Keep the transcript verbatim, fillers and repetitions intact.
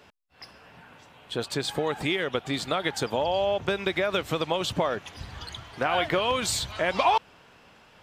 Just his fourth year, but these Nuggets have all been together for the most part. Now it goes, and oh!